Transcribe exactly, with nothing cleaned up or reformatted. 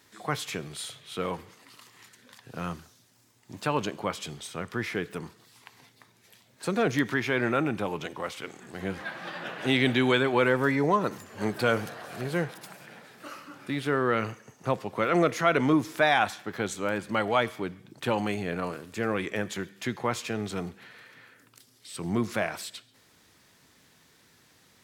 questions. So, um, intelligent questions. I appreciate them. Sometimes you appreciate an unintelligent question because you can do with it whatever you want. And, uh, these are these are uh, helpful questions. I'm going to try to move fast because, as my wife would tell me, you know, generally answer two questions, and so move fast.